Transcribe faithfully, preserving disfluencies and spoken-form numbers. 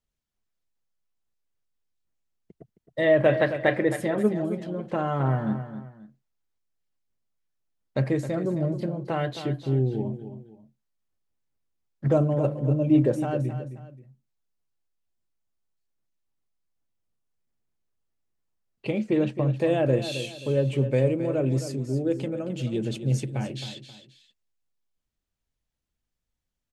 É, tá, tá, tá crescendo muito, não tá. Tá crescendo muito, não tá, tipo, dando, dando liga, sabe? Quem fez as Panteras foi a Drew Barrymore, Alice Lu e a Cameron Diaz, as principais.